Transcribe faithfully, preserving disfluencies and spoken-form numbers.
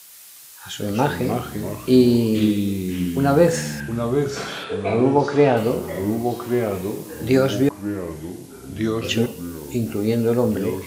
a su imagen, imagen y, y una vez, una vez lo hubo creado, lo hubo creado Dios vio, Dios, incluyendo el hombre,